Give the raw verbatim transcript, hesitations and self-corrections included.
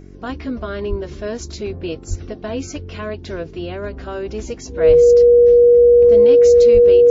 By combining the first two bits, the basic character of the error code is expressed. The next two beats